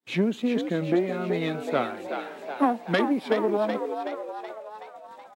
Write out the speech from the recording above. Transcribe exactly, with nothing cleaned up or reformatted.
Juicy as can be on the inside. Oh, maybe so would I.